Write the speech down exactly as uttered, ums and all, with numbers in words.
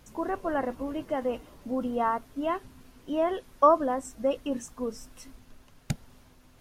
Discurre por la república de Buriatia y el óblast de Irkutsk.